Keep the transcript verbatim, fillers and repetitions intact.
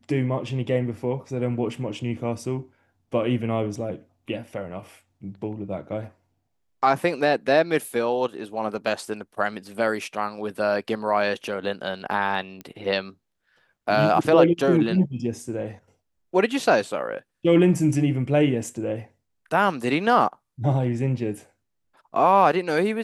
do much in a game before because I don't watch much Newcastle. But even I was like, yeah, fair enough. Ball with that guy. I think that their midfield is one of the best in the Prem. It's very strong with uh, Guimaraes, Joelinton, and him. Uh, I feel like Joelinton yesterday. What did you say? Sorry. Joelinton didn't even play yesterday. Damn, did he not? No, he was injured. Oh, I didn't know he was.